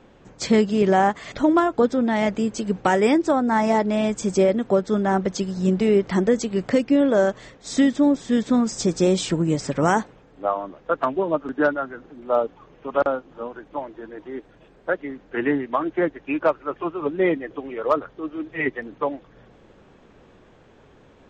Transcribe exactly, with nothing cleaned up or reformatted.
저기라 정말 고주나야 디지기 발렌조나야네 제제는 고주나 버지기 인도 단더지기 크균러 수총 수총 제제 쉬고였어라. 나온 다 당고가 들잖아 라 저다 저리 정제네디 다시 벨리 망체지 기갑서 소소를 내는 동여라 소소내는 동